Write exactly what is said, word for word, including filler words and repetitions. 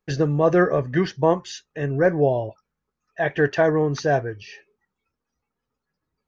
She is the mother of "Goosebumps" and "Redwall" actor Tyrone Savage.